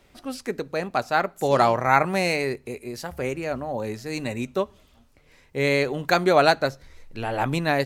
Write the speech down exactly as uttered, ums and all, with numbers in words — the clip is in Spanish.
cosas que te pueden pasar por sí. ahorrarme esa feria, ¿no? Ese dinerito. Eh, un cambio de balatas. La lámina